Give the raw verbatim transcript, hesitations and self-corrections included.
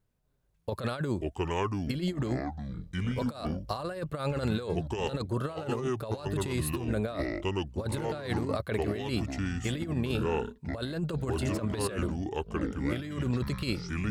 ఒకనాడు ఒకనాడు ఇలియుడు ఒక ఆలయ ప్రాంగణంలో తన గుర్రాలను కవాతు చేయిస్తుండగా వజ్రకాయుడు అక్కడికి వెళ్లి ఇలియుణ్ణి బల్లెంతో పొడిచి చంపేశాడు. ఇలియుడు మృతికి